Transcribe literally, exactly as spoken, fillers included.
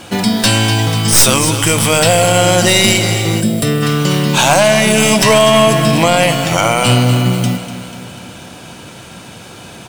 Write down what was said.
So Cavalli, how you broke my heart.